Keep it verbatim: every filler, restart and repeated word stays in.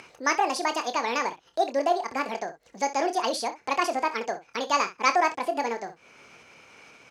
मात्र नशिबाच्या एका वळणावर एक दुर्दैवी अपघात घडतो जो तरुणचे आयुष्य प्रकाशझोतात आणतो आणि त्याला रातोरात प्रसिद्ध बनवतो.